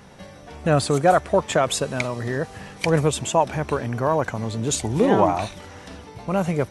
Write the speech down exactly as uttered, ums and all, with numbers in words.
Now, so we've got our pork chops sitting out over here. We're gonna put some salt, pepper, and garlic on those in just a little yeah. while. When I think of